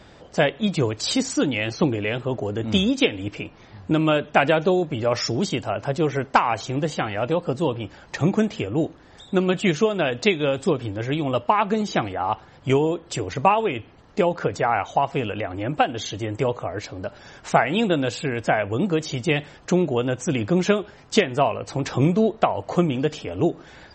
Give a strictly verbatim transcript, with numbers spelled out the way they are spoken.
在一九七四年送给联合国的第一件礼品。嗯那么大家都比较熟悉它，它就是大型的象牙雕刻作品《成昆铁路》。那么据说呢，这个作品呢是用了八根象牙，由九十八位雕刻家呀花费了两年半的时间雕刻而成的，反映的呢是在文革期间中国呢自力更生，建造了从成都到昆明的铁路。